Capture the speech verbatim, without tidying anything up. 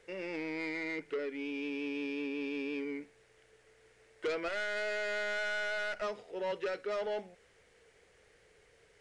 كريم كما أخرجك ربك